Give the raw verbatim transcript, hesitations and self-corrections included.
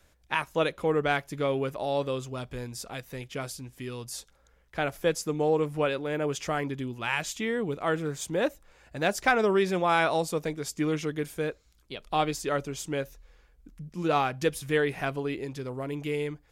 athletic quarterback to go with all those weapons. I think Justin Fields kind of fits the mold of what Atlanta was trying to do last year with Arthur Smith, and that's kind of the reason why I also think the Steelers are a good fit. Yep. Obviously, Arthur Smith uh, dips very heavily into the running game.